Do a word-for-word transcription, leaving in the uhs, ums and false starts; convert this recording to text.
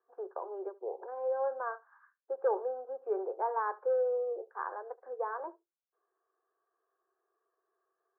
chỉ có nghỉ được bốn ngày thôi mà cái chỗ mình di chuyển đến Đà Lạt thì khá là mất thời gian đấy.